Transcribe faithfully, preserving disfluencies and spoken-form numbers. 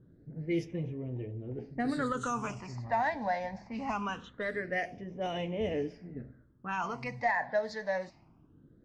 These things were in there. No, this, I'm going to look over at the Steinway and see how much better that design is. Yeah. Wow, look at that. Those are those